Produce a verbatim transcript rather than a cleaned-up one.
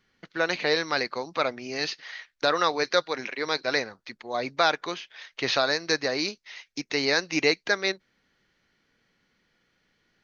planes que hay en el malecón para mí es dar una vuelta por el río Magdalena. Tipo, hay barcos que salen desde ahí y te llevan directamente